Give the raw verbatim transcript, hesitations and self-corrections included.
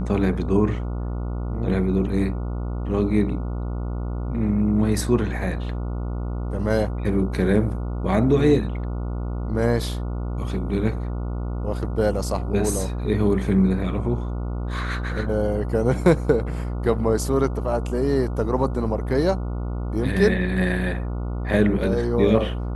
طالع بدور طالع بدور ايه؟ راجل ميسور الحال. تمام. حلو الكلام. وعنده عيال. ماشي. واخد بالك؟ واخد بالي يا صاحبي، قول بس اهو. ايه هو الفيلم ده تعرفه؟ آه، كان كان ميسور، انت هتلاقيه التجربة الدنماركية يمكن. آه حلو، ادي ايوه. اختيار.